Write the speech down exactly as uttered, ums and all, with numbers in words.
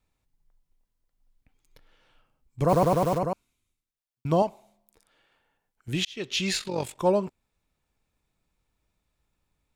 Bro, bro, bro, bro. No, vyššie číslo v kolónke